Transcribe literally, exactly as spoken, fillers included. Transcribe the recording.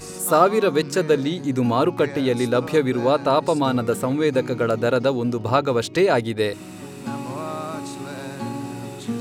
ಸಾವಿರ ವೆಚ್ಚದಲ್ಲಿ ಇದು ಮಾರುಕಟ್ಟೆಯಲ್ಲಿ ಲಭ್ಯವಿರುವ ತಾಪಮಾನದ ಸಂವೇದಕಗಳ ದರದ ಒಂದು ಭಾಗವಷ್ಟೇ ಆಗಿದೆ.